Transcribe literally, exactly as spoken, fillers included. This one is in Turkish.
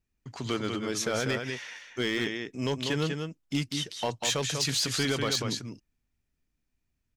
kullanıyordum mesela. Hani, hani e, Nokia'nın ilk altmış altı çift sıfır ile başladım.